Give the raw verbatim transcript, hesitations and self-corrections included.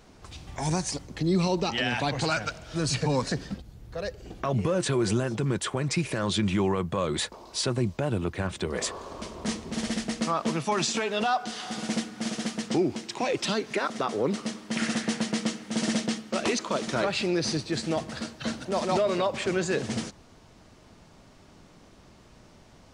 Oh, that's... Can you hold that? Yeah, if I pull out the, the support. Got it? Alberto has lent them a twenty thousand euro boat, so they better look after it. Right, we're going forward to straighten it up. Ooh, it's quite a tight gap, that one. That is quite tight. Crashing this is just not... not, an not an option, is it?